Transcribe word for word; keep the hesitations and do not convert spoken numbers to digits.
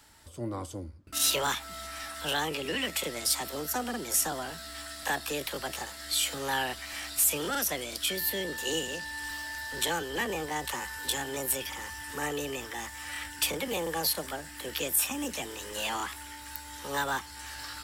송나송 시와 랑게 룰루트베 자동사바 메사와 따띠에 토바타 슝날 생모사베 주순디 존 나멘가타 존 멘지카 마미멘가 첸드멘가 소바 두게 체미점네 녀와 나바